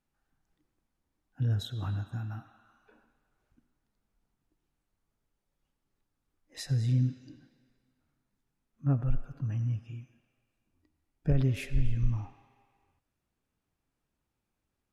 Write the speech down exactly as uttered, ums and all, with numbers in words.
Allah subhanahu wa ta'ala इस अजीम बाबरकत महीने की पहले शुरू जुम्मा